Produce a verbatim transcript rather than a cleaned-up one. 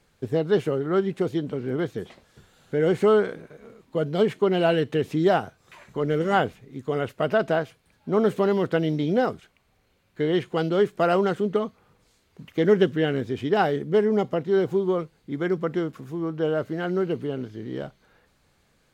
de eso, lo he dicho cientos de veces, pero eso, cuando es con la electricidad, con el gas y con las patatas, no nos ponemos tan indignados, que es cuando es para un asunto que no es de primera necesidad. Ver un partido de fútbol y ver un partido de fútbol de la final no es de primera necesidad.